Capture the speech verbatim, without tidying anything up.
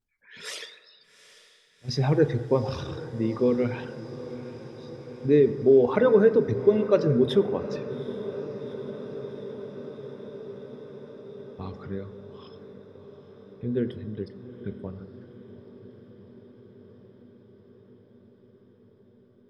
사실 하루에 백 번 근데 이거를 근데 뭐 하려고 해도 백 번까지는 못 채울 것 같아요. 아 그래요? 힘들죠, 힘들죠. 백 번은.